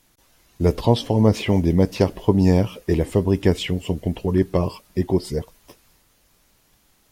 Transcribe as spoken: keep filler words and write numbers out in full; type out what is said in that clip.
La transformation des matières premières et la fabrication sont contrôlées par EcoCert.